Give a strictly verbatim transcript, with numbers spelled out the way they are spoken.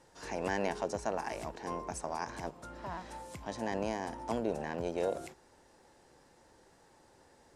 ไขมันเนี่ยเขาจะสลายออกทางปัสสาวะครับเพราะฉะนั้นเนี่ยต้องดื่มน้ำเยอะๆ